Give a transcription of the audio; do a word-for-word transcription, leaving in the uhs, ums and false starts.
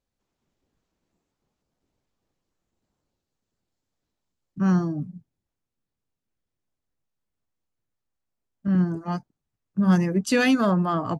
うん。うん。まあ、まあね、うちは今はまあ、ア